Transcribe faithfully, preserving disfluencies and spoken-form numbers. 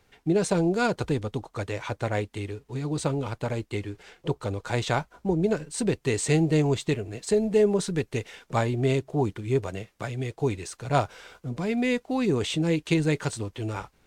皆さんが例えばどこかで働いている、親御さんが働いているどっかの会社もうみんな全て宣伝をしてるのね。宣伝も全て売名行為といえばね売名行為ですから、売名行為をしない経済活動っていうのは